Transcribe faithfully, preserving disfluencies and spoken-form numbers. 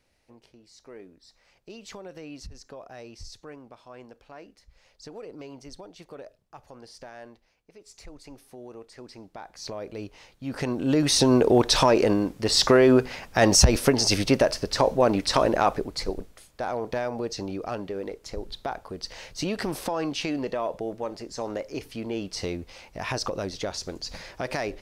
key screws. Each one of these has got a spring behind the plate, so what it means is once you've got it up on the stand, if it's tilting forward or tilting back slightly, you can loosen or tighten the screw, and say for instance if you did that to the top one, you tighten it up, it will tilt down downwards, and you undo and it tilts backwards. So you can fine tune the dartboard once it's on there if you need to. It has got those adjustments. Okay.